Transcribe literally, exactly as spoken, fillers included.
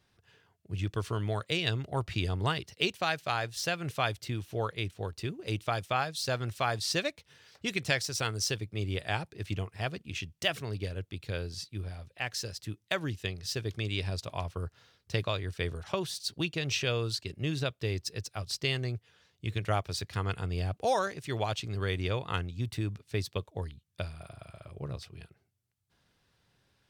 Would you prefer more A M or P M light? eight five five, seven five two, four eight four two, eight five five, seven five, Civic. You can text us on the Civic Media app. If you don't have it, you should definitely get it because you have access to everything Civic Media has to offer. Take all your favorite hosts, weekend shows, get news updates. It's outstanding. You can drop us a comment on the app, or if you're watching the radio on YouTube, Facebook, or uh, what else are we on?